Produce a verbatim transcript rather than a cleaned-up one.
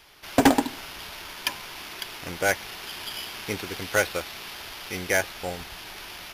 and back into the compressor in gas form.